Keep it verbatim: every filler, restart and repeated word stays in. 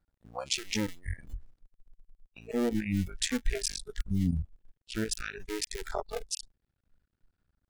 and one chip junior, and there remained but two paces between. Here it started these two couplets.